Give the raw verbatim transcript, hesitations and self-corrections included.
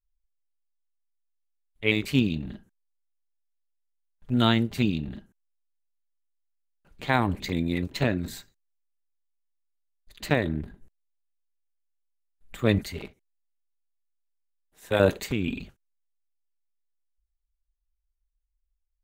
eighteen, nineteen. Counting in tens. ten, twenty, thirty.